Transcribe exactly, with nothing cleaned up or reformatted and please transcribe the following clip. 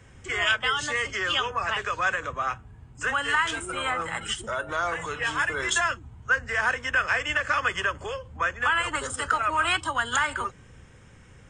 ke ya ga shege zo mu haɗu gaba da gaba. Wallahi sai ya ji a jiki. Allah ko ji har gidan zan je har gidan ai ni na kama gidan ko ba ni na. Wallahi da ka kore ta wallahi ka